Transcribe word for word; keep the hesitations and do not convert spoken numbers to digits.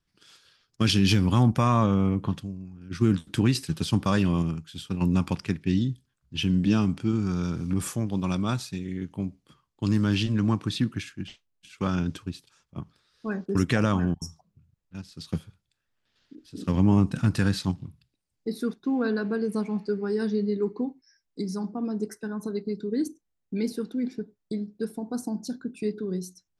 Moi, j'ai j'aime vraiment pas euh, quand on joue le touriste. De toute façon, pareil, euh, que ce soit dans n'importe quel pays, j'aime bien un peu euh, me fondre dans la masse et qu'on qu'on imagine le moins possible que je, je sois un touriste. Enfin, Ouais, c'est pour le ça. cas là, on, là, ça serait, ça serait vraiment int- intéressant, quoi. Et surtout, euh, là-bas, les agences de voyage et les locaux, ils ont pas mal d'expérience avec les touristes, mais surtout, ils ne te font pas sentir que tu es touriste.